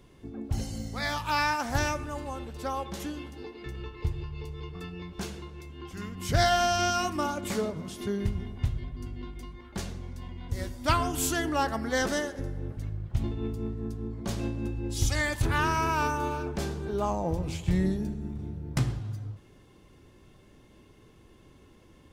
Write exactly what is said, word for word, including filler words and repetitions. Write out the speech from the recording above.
Well, I have no one to talk to, to tell my troubles to. It don't seem like I'm living since I lost you.